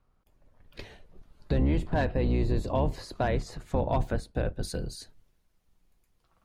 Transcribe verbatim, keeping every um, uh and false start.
The newspaper uses of space for office purposes.